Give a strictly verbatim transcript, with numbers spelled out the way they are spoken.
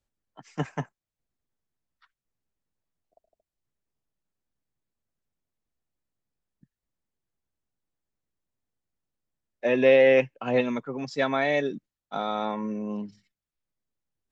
Él es, ay, no me acuerdo cómo se llama él. Am,